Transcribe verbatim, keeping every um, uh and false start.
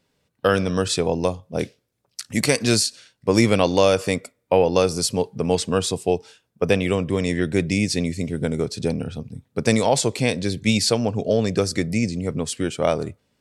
earn the mercy of Allah. Like, you can't just believe in Allah, think, oh, Allah is this mo- the most merciful, but then you don't do any of your good deeds and you think you're going to go to Jannah or something. But then you also can't just be someone who only does good deeds and you have no spirituality.